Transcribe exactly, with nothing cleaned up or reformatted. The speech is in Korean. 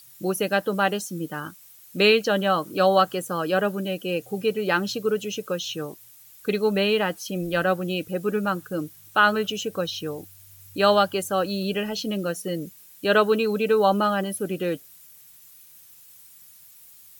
모세가 또 말했습니다. 매일 저녁 여호와께서 여러분에게 고기를 양식으로 주실 것이요. 그리고 매일 아침 여러분이 배부를 만큼 빵을 주실 것이요. 여호와께서 이 일을 하시는 것은 여러분이 우리를 원망하는 소리를